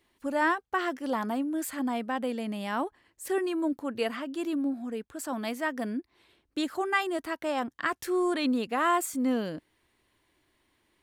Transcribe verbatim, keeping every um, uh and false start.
गथ'फोरा बाहागो लानाय मोसानाय बादायलायनायाव सोरनि मुंखौ देरहागिरि महरै फोसावनाय जागोन, बेखौ नायनो थाखाय आं आथुरै नेगासिनो!